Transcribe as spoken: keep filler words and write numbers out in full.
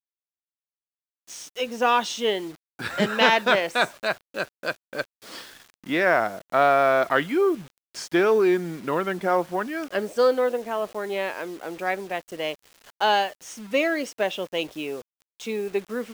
exhaustion and madness. Yeah. Uh, are you still in Northern California? I'm still in Northern California. I'm I'm driving back today. Uh, very special thank you to the group of